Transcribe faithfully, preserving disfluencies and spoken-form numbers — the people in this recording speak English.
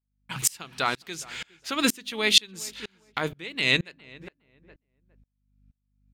sometimes, because some of the situations I've been in,